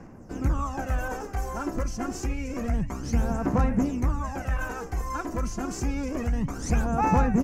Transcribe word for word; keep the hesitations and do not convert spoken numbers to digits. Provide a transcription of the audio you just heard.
بیماره هم پر شمشیرینه شبای بیماره هم پر شمشیرینه شبای